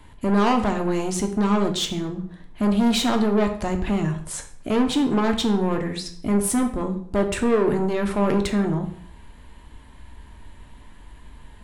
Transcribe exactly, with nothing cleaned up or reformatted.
In all thy ways acknowledge him, and he shall direct thy paths. Ancient marching orders, and simple, but true and therefore eternal.